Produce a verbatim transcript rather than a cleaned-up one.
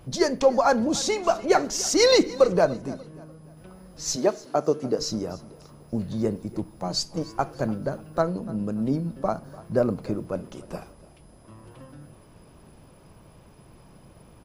Ujian, cobaan, musibah yang silih berganti. Siap atau tidak siap, ujian itu pasti akan datang menimpa dalam kehidupan kita.